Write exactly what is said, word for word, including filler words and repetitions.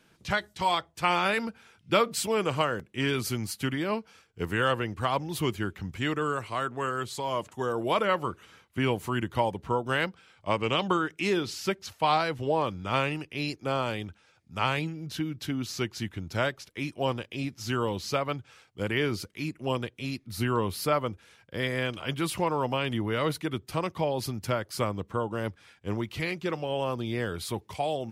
Tech Talk time. Doug Swinhart is in studio. If you're having problems with your computer, hardware, software, whatever, feel free to call the program. Uh, the number is six five one, nine eight nine, nine two two six. You can text eight one eight zero seven. That is eight one eight zero seven. And I just want to remind you, we always get a ton of calls and texts on the program, and we can't get them all on the air. So call